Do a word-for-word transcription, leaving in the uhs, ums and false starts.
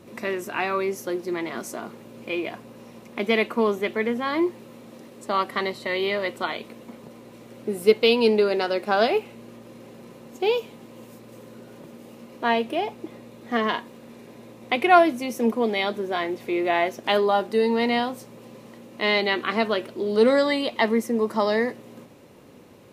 because I always like do my nails, so here you go. I did a cool zipper design, so I'll kind of show you. It's like zipping into another color. See? Like it? Haha. I could always do some cool nail designs for you guys. I love doing my nails, and um, I have like literally every single color